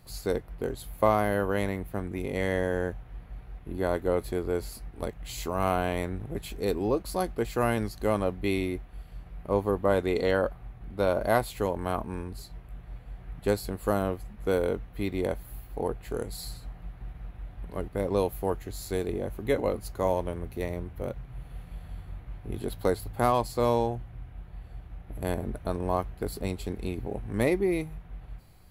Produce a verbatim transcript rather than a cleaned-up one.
sick. There's fire raining from the air. You gotta go to this, like, shrine, which it looks like the shrine's gonna be over by the air, the Astral Mountains, just in front of the P D F fortress. Like that little fortress city. I forget what it's called in the game, but you just place the Palisol and unlock this ancient evil. Maybe